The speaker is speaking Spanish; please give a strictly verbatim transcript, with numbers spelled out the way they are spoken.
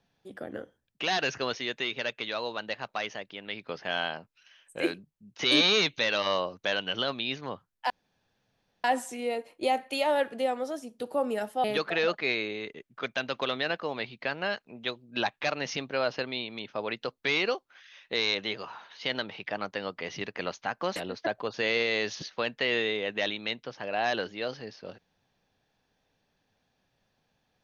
Icono. Claro, es como si yo te dijera que yo hago bandeja paisa aquí en México, o sea, eh, Sí. sí, pero, pero no es lo mismo. Así es. Y a ti, a ver, digamos así, tu comida Yo favorita. creo que co- tanto colombiana como mexicana, yo la carne siempre va a ser mi, mi favorito, pero eh, digo, siendo mexicano tengo que decir que los tacos, a los tacos es fuente de, de alimento sagrada de los dioses. o-